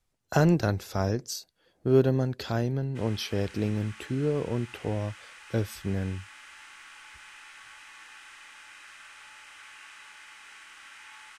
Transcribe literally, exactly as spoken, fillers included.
Andernfalls würde man Keimen und Schädlingen Tür und Tor öffnen.